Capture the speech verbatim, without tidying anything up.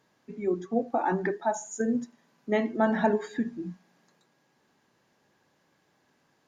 Biotope angepasst sind, nennt man Halophyten.